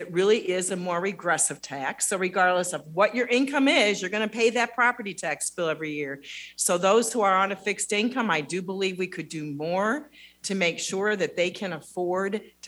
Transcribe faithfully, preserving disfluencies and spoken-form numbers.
It really is a more regressive tax. So regardless of what your income is, you're going to pay that property tax bill every year. So those who are on a fixed income, I do believe we could do more to make sure that they can afford